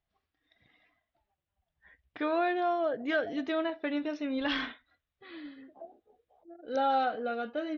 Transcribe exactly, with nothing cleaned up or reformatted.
¡Qué bueno! Yo, yo tengo una experiencia similar. La, la gata de